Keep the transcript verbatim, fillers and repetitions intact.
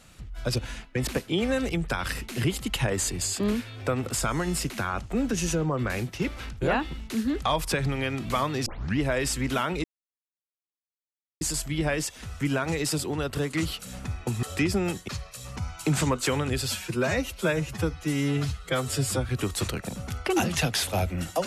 Also, wenn es bei Ihnen im Dach richtig heiß ist, mhm. dann sammeln Sie Daten, das ist einmal mein Tipp. Ja. ja? Mhm. Aufzeichnungen, wann ist wie heiß, wie lang ist es wie heiß, wie lange ist es unerträglich. Und mit diesen Informationen ist es vielleicht leichter, die ganze Sache durchzudrücken. Genau. Alltagsfragen.